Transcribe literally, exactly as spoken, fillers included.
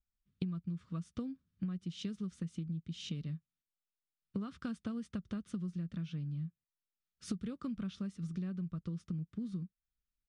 И, мотнув хвостом, мать исчезла в соседней пещере. Лавка осталась топтаться возле отражения. С упреком прошлась взглядом по толстому пузу